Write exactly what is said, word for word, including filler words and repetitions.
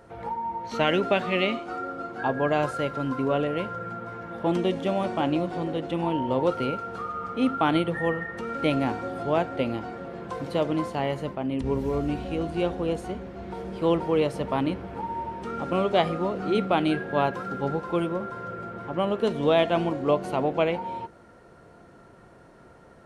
চাৰিওপাশেৰে আৱৰা আছে এখন দিৱালেৰে। সৌন্দৰ্যময় পানীও সৌন্দৰ্যময়, লগতে এই পানীডোখৰ টেঙা, সোৱাদ টেঙা। নিশ্চয় আপুনি চাই আছে পানীৰ বুৰবুৰণি সেউজীয়া হৈ আছে, শিয়ল পৰি আছে পানীত। আপোনালোকে আহিব, এই পানীৰ সোৱাদ উপভোগ কৰিব। আপোনালোকে যোৱা এটা মোৰ ব্লগ চাব পাৰে।